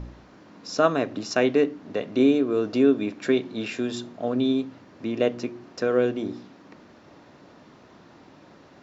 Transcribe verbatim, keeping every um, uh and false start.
some have decided that they will deal with trade issues only bilaterally